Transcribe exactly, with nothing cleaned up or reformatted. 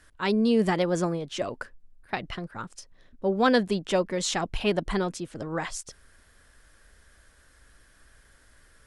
"I knew that it was only a joke," cried Pencroft, "but one of the jokers shall pay the penalty for the rest."